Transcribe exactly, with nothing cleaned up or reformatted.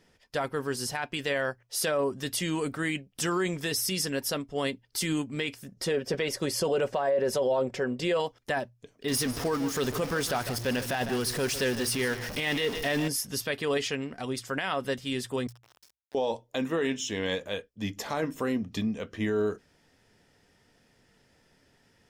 Doc Rivers is happy there. So the two agreed during this season at some point to make to, to basically solidify it as a long-term deal. That is important for the Clippers. Doc has been a fabulous coach there this year, and it ends the speculation, at least for now, that he is going. Well, and very interesting, man. The time frame didn't appear